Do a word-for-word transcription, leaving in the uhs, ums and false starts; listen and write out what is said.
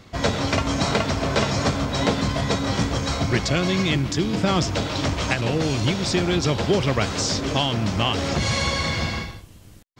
Returning in two thousand, an all-new series of Water Rats on Nine.